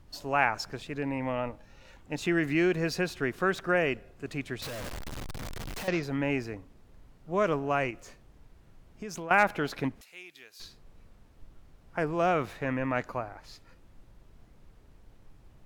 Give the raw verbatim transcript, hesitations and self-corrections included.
last because she didn't even want to. And she reviewed his history. First grade, the teacher said. Teddy's amazing. What a light. His laughter is contagious. I love him in my class.